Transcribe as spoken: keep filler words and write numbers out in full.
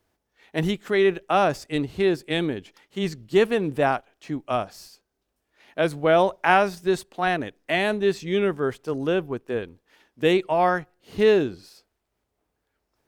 And he created us in his image. He's given that to us, as well as this planet and this universe to live within. They are his.